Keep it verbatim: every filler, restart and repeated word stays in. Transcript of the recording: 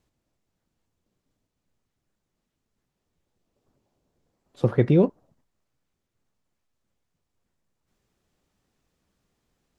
¿Su objetivo?